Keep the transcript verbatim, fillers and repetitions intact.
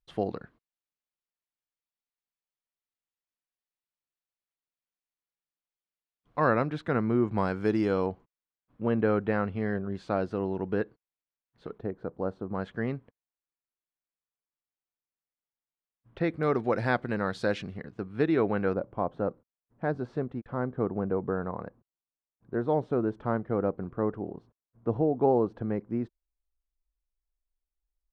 folder. Alright, I'm just going to move my video window down here and resize it a little bit so it takes up less of my screen. Take note of what happened in our session here. The video window that pops up has a SMPTE timecode window burn on it. There's also this timecode up in Pro Tools. The whole goal is to make these